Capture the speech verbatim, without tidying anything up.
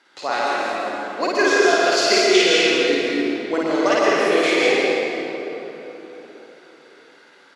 platform. What does a state chairman do when an elected official